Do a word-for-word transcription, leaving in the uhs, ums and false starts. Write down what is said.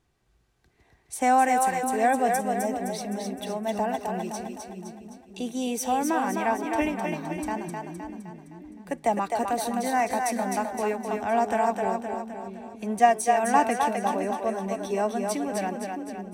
세월의 자꾸 열버지는 내 동심은 좀에 달랐던 기지. 이기 설마 아니라고 틀리더니 아니잖아. 그때 막 하다 순진하게 같이 논다고 욕본 얼라더라고. 인자 지 얼라들 키운다고 욕보는 내 귀여운 친구들한테